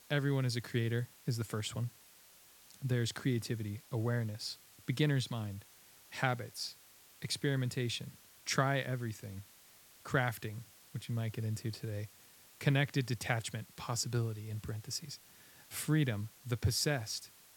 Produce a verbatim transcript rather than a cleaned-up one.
everyone is a creator is the first one. There's creativity, awareness, beginner's mind, habits, experimentation, try everything, crafting, which we might get into today, connected detachment, possibility in parentheses, freedom, the possessed,